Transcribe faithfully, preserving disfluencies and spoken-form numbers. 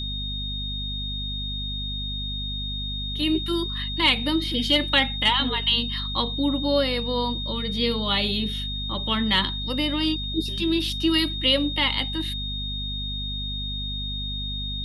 কিন্তু না, একদম শেষের পার্টটা মানে অপূর্ব এবং ওর যে ওয়াইফ অপর্ণা, ওদের ওই মিষ্টি মিষ্টি ওই প্রেমটা এত